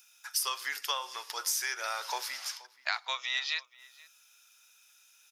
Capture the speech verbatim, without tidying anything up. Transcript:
Só virtual, não pode ser. Há Covid. Há Covid.